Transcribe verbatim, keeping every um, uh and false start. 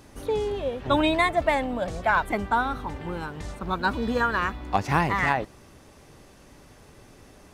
ตรงนี้น่าจะเป็นเหมือนกับเซ็นเตอร์ของเมืองสำหรับนักท่องเที่ยวนะอ๋อใช่ใช่